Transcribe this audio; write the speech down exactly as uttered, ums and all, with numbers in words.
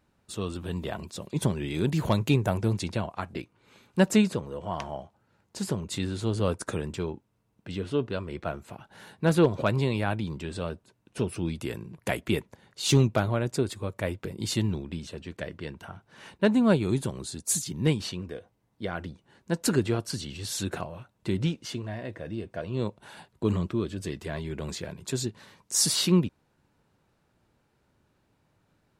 所以是分两种，一种有的环境当中比较有压力，那这一种的话哦，这种其实说实话可能就比有时候比较没办法。那这种环境的压力，你就是要做出一点改变，想办法来做这块改变，一些努力下去改变它。那另外有一种是自己内心的压力，那这个就要自己去思考啊。对，你心来爱改你也改，因为共同都有就这一天有东西啊，你就是是心理。